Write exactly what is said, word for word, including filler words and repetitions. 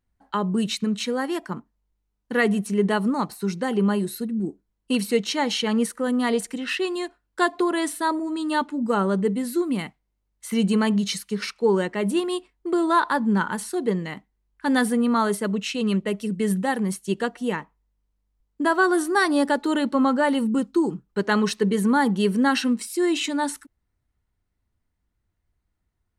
обычным человеком. Родители давно обсуждали мою судьбу, и все чаще они склонялись к решению, которое саму меня пугало до безумия. Среди магических школ и академий была одна особенная. Она занималась обучением таких бездарностей, как я. Давала знания, которые помогали в быту, потому что без магии в нашем все еще Москве